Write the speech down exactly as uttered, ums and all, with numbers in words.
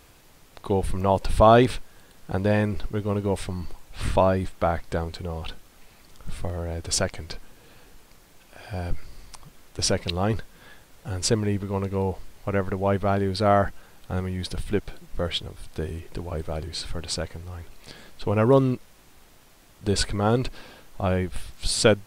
go from naught to five, and then we're going to go from five back down to naught for uh, the second um, the second line. And similarly we're going to go whatever the y values are, and we use the flip version of the, the y values for the second line. So when I run this command, I've said